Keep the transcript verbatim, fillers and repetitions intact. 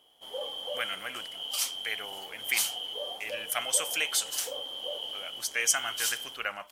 Bueno, no el último, pero en fin, el famoso Flexo. Ustedes amantes de Futurama